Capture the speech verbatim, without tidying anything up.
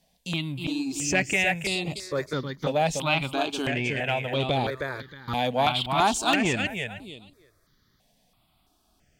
In the second, second like the, like the, the last leg of that journey, journey and on the way, and back, on the way back, I watched, I watched Glass, Glass Onion. Onion.